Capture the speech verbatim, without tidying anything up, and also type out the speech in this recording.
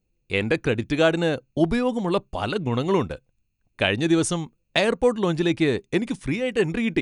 എന്റെ ക്രെഡിറ്റ് കാർഡിന് ഉപയോഗമുള്ള പല ഗുണങ്ങളുണ്ട്. കഴിഞ്ഞ ദിവസം എയർപോർട്ട് ലോഞ്ചിലേക്ക് എനിക്ക് ഫ്രീ ആയിട്ട് എൻട്രി കിട്ടി.